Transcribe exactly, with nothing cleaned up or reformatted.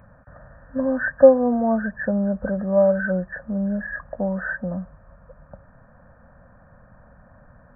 Ну, а что вы можете мне предложить? Мне скучно.